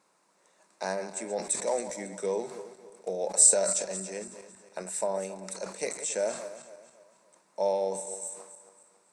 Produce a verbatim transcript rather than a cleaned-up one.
and you want to go on Google or a search engine and find a picture of